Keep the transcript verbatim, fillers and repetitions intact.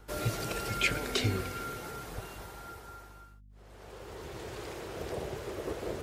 I didn't get the truck too.